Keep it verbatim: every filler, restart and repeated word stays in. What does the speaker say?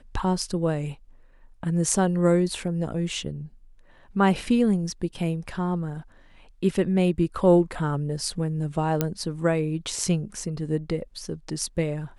passed away, and the sun rose from the ocean. My feelings became calmer, if it may be called calmness when the violence of rage sinks into the depths of despair.